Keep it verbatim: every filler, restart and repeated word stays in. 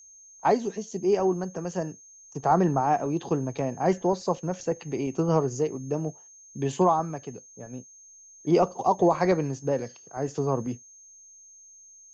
عايزه يحس بايه اول ما انت مثلا تتعامل معاه او يدخل المكان؟ عايز توصف نفسك بايه؟ تظهر ازاي قدامه بصورة عامة كده يعني؟ ايه أق- اقوى حاجة بالنسبة لك عايز تظهر بيها؟